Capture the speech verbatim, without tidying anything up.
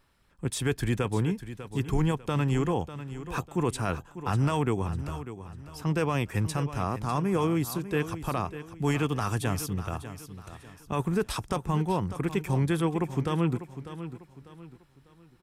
집에 들이다 보니 이 돈이 없다는 이유로 밖으로 잘 안 나오려고 한다. 상대방이 괜찮다, 다음에 여유 있을 때 갚아라, 뭐 이래도 나가지 않습니다. 아, 그런데 답답한 건 그렇게 경제적으로 부담을 느...